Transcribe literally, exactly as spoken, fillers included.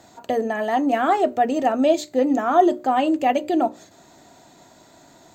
சாப்பிட்டதுனால நியாயப்படி ரமேஷ்க்கு நாலு காயின் கிடைக்கணும்.